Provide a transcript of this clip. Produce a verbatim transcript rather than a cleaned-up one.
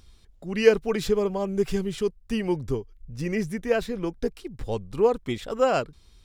Courier পরিষেবার মান দেখে আমি সত্যিই মুগ্ধ। জিনিস দিতে আসে লোকটা কী ভদ্র আর পেশাদার!